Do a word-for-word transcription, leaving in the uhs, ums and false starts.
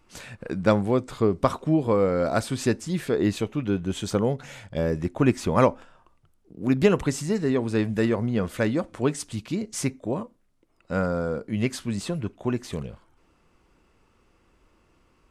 dans votre parcours euh, associatif et surtout de, de ce salon euh, des collections. Alors, vous voulez bien le préciser, d'ailleurs, vous avez d'ailleurs mis un flyer pour expliquer c'est quoi euh, une exposition de collectionneurs.